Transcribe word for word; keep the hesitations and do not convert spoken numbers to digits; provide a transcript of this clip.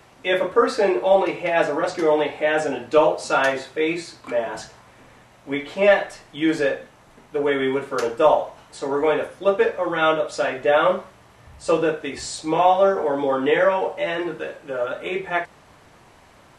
If a person only has, a rescuer only has an adult-sized face mask, we can't use it the way we would for an adult. So we're going to flip it around upside down so that the smaller or more narrow end, the, the apex